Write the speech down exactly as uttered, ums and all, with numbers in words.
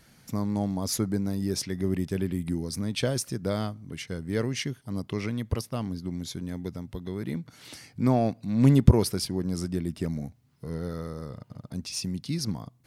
В основном, особенно если говорить о религиозной части, да, вообще о верующих, она тоже непроста, мы, думаю, сегодня об этом поговорим. Но мы не просто сегодня задели тему э, антисемитизма,